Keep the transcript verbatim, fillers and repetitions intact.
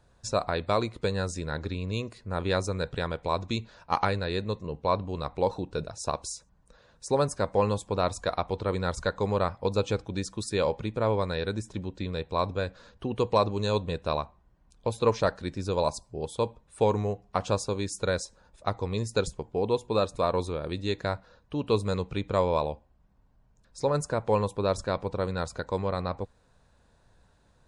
sa aj balík peňazí na greening, na viazané priame platby a aj na jednotnú platbu na plochu, teda es á pé es. Slovenská poľnohospodárska a potravinárska komora od začiatku diskusie o pripravovanej redistributívnej platbe túto platbu neodmietala. Ostro však kritizovala spôsob, formu a časový stres, v akom Ministerstvo pôdohospodárstva a rozvoja vidieka túto zmenu pripravovalo. Slovenská poľnohospodárska a potravinárska komora napokon